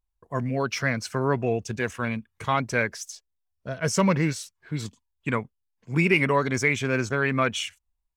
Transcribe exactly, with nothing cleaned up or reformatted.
are more transferable to different contexts. Uh, as someone who's, who's, you know, leading an organization that is very much